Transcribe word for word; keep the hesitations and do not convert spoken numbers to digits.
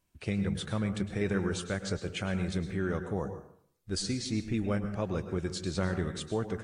Kingdoms coming to pay their respects at the Chinese imperial court. The C C P went public with its desire to export the